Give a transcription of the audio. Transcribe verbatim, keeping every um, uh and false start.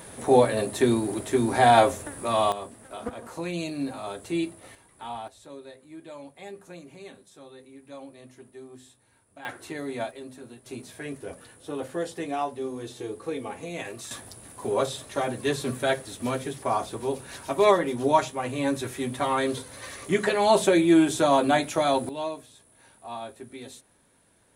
important to to have uh, a clean uh, teat uh, so that you don't, and clean hands, so that you don't introduce bacteria into the teat sphincter. So the first thing I'll do is to clean my hands, of course, try to disinfect as much as possible. I've already washed my hands a few times. You can also use uh, nitrile gloves uh, to be a